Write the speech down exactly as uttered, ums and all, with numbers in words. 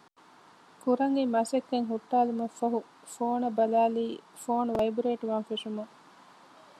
ކުރަންއީ މަސައްކަތް ހުއްޓާލުމަށް ފަހު ފޯނަށް ބަލާލީ ފޯނު ވައިބްރޭޓުވާން ފެށުމުން